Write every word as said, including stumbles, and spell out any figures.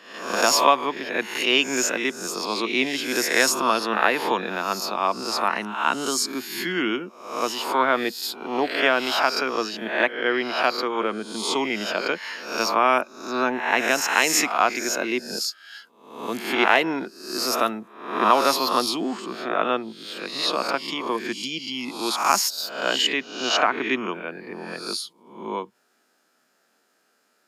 Und das war wirklich ein prägendes Erlebnis. Das war so ähnlich wie das erste Mal so ein iPhone in der Hand zu haben. Das war ein anderes Gefühl, was ich vorher mit Nokia nicht hatte, was ich mit BlackBerry nicht hatte oder mit dem Sony nicht hatte. Das war sozusagen ein ganz einzigartiges Erlebnis. Und für die einen ist es dann genau das, was man sucht, und für die anderen ist es vielleicht nicht so attraktiv, aber für die, die, wo es passt, da entsteht eine starke Bindung dann in dem Moment. Das nur